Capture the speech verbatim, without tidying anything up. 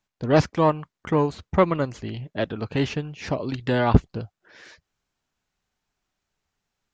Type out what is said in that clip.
The restaurant closed permanently at the location shortly thereafter.